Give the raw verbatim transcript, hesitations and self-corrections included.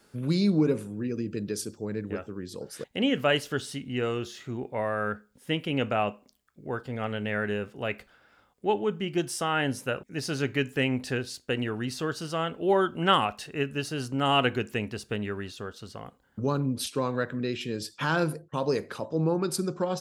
we would have really been disappointed yeah. with the results. Any advice for C E Os who are thinking about working on a narrative? Like, what would be good signs that this is a good thing to spend your resources on, or not? It, this is not a good thing to spend your resources on. One strong recommendation is have probably a couple moments in the process